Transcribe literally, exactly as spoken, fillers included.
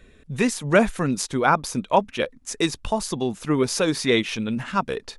This reference to absent objects is possible through association and habit.